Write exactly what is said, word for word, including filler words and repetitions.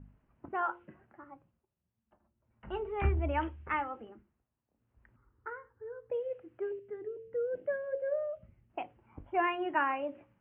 So, God. In today's video, I will be. I will be. Do, do, do, do, do, do. Okay, showing you guys